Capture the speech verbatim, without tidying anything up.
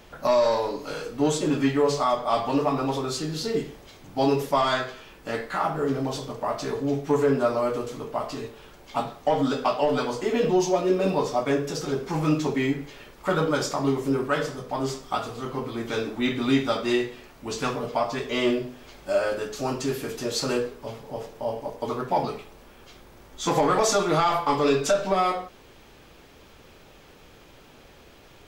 Uh, those individuals are, are bona fide members of the C D C, bona fide uh, cadre members of the party who have proven their loyalty to the party at all, at all levels. Even those who are new members have been tested and proven to be credibly established within the ranks of the party's architectural belief, and we believe that they will stand for the party in uh, the twenty fifteen Senate of, of, of, of the Republic. So for River State, we have Anthony Tepler,